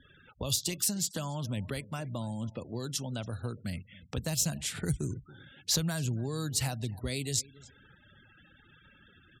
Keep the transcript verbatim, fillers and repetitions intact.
Well, sticks and stones may break my bones, but words will never hurt me. But that's not true. Sometimes words have the greatest